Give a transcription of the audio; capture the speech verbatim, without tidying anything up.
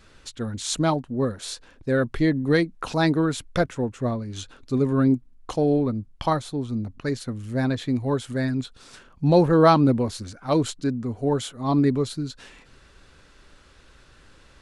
and smelt worse. There appeared great clangorous petrol trolleys delivering coal and parcels in the place of vanishing horse vans. Motor omnibuses ousted the horse omnibuses.